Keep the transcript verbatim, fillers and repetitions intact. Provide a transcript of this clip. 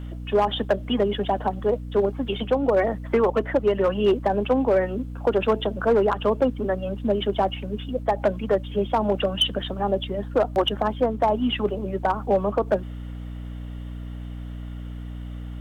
主要是本地的艺术家团队。就我自己是中国人，所以我会特别留意咱们中国人或者说整个有亚洲背景的年轻的艺术家群体在本地的这些项目中是个什么样的角色。我就发现在艺术领域吧，我们和本